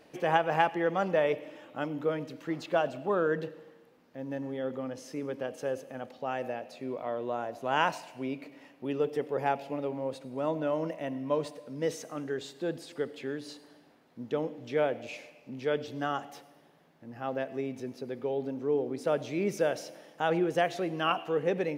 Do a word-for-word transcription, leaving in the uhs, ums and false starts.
To have a happier Monday, I'm going to preach God's word, and then we are going to see what that says and apply that to our lives. Last week, we looked at perhaps one of the most well-known and most misunderstood scriptures, don't judge, judge not, and how that leads into the golden rule. We saw Jesus, how he was actually not prohibiting